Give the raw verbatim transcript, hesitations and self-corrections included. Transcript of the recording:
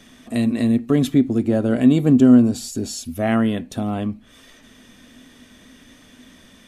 and and it brings people together. And even during this this variant time,